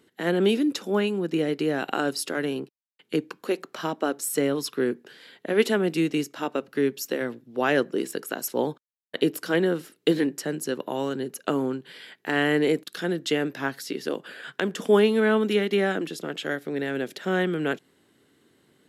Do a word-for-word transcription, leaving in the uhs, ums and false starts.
And I'm even toying with the idea of starting a quick pop-up sales group. Every time I do these pop-up groups, they're wildly successful. It's kind of an intensive all in its own, and it kind of jam-packs you. So I'm toying around with the idea. I'm just not sure if I'm going to have enough time. I'm not